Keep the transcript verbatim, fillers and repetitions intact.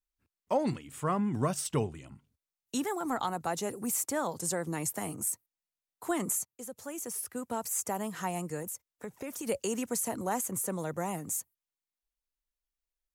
Only from Rust-Oleum. Even when we're on a budget, we still deserve nice things. Quince is a place to scoop up stunning high-end goods for fifty to eighty percent less than similar brands.